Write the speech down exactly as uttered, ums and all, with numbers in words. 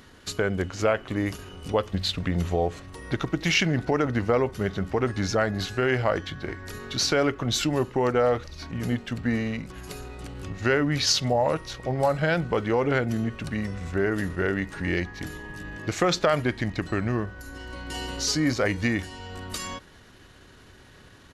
understand exactly what needs to be involved. The competition in product development and product design is very high today. To sell a consumer product, you need to be very smart on one hand, but on the other hand, you need to be very, very creative. The first time that entrepreneur sees idea